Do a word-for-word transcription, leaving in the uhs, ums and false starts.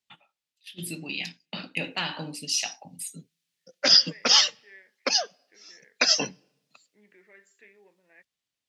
数字不一样，有大公司小公司。对，就是就是你比如说对于我们来